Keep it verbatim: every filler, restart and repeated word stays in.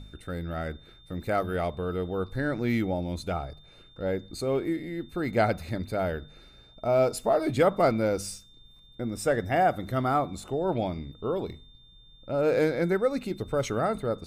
train ride from Calgary, Alberta, where apparently you almost died, right? So you're pretty goddamn tired. Uh, Sparta jump on this in the second half and come out and score one early. Uh, and, and they really keep the pressure on throughout the